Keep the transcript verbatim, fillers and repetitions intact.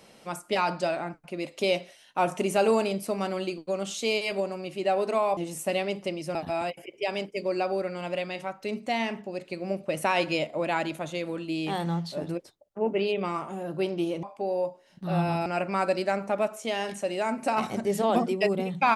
spiaggia, anche perché altri saloni, insomma, non li conoscevo, non mi fidavo troppo, necessariamente mi sono effettivamente col lavoro non avrei mai fatto in tempo, perché comunque sai che orari facevo lì Eh no, eh, dove certo. stavo prima, eh, quindi dopo eh, No, no. un'armata di tanta pazienza, di tanta E dei soldi voglia di pure.